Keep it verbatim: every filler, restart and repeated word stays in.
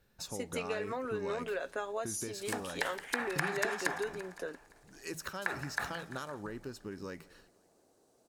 C'est également le nom de la paroisse civile qui inclut le village de Dodington. It's kind of, he's kind of not a rapist, but he's like